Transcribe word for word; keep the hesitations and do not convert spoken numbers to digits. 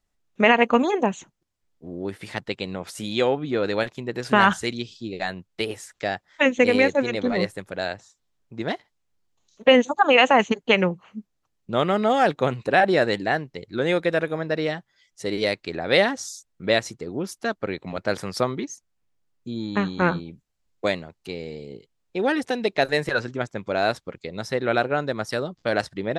¿Me la recomiendas? Uy, fíjate que no, sí, obvio, The Walking Dead es una Ah, serie gigantesca, pensé que me eh, ibas a decir tiene que no. varias temporadas. Dime. Pensé que me ibas a decir que no. No, no, no, al contrario, adelante. Lo único que te recomendaría sería que la veas, veas si te gusta, porque como tal son zombies. Ajá. Y bueno, que igual está en decadencia las últimas temporadas, porque no sé, lo alargaron demasiado, pero las primeras